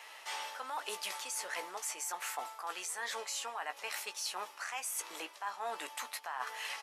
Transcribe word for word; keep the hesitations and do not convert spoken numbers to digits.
Comment éduquer sereinement ses enfants quand les injonctions à la perfection pressent les parents de toutes parts?